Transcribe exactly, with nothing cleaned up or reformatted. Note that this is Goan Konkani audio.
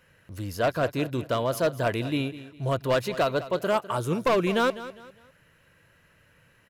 व्हिजाखातीर दुतावासांत धाडिल्लीं म्हत्वाचीं कागदपत्रां आजून पावलीं नात?